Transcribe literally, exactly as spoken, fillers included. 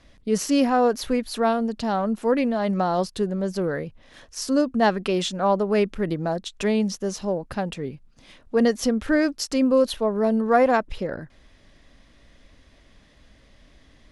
You see how it sweeps round the town, forty-nine miles to the Missouri. Sloop navigation all the way pretty much drains this whole country. When it's improved, steamboats will run right up here.